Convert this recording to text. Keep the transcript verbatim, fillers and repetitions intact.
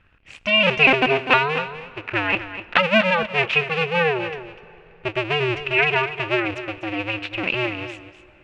Stand in, you all, he cried. I will not hurt you for the world. But the wind carried off the words before they reached her ears.